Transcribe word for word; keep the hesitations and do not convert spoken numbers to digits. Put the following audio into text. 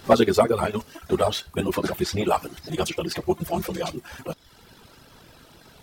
was er gesagt hat, Heino, du darfst, wenn du fotografierst, nie lachen. Die ganze Stadt ist kaputt und Freund von mir haben.